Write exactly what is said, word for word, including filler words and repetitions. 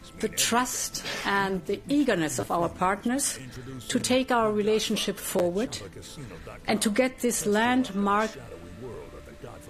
the trust and the eagerness of our partners to take our relationship forward and to get this landmark